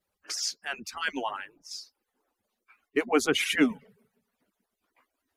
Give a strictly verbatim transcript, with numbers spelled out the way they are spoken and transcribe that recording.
and timelines. It was a shoe.